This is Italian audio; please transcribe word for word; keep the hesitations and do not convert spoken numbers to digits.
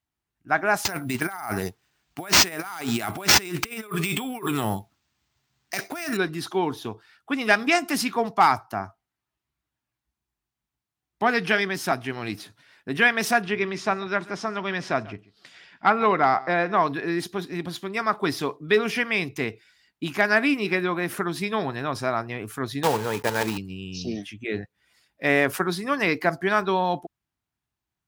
la classe arbitrale, può essere l'A I A, può essere il tailor di turno. È quello il discorso. Quindi l'ambiente si compatta. Poi leggiamo i messaggi, Maurizio. Leggiamo i messaggi che mi stanno tartassando con i messaggi. Allora, eh, no, rispondiamo a questo velocemente. I canarini, credo che Frosinone, no? Saranno il Frosinone, no? I canarini, sì. Ci chiede. Eh, Frosinone, il campionato